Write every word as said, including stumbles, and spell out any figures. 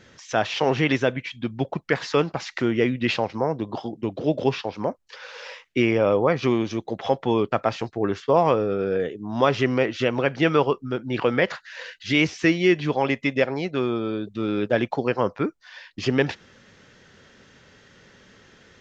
Ça a changé les habitudes de beaucoup de personnes parce qu'il y a eu des changements, de gros, de gros, gros changements. Et euh, ouais, je, je comprends pour ta passion pour le sport. Euh, moi, j'aimais- j'aimerais bien me re- me- m'y remettre. J'ai essayé durant l'été dernier de, de- d'aller courir un peu. J'ai même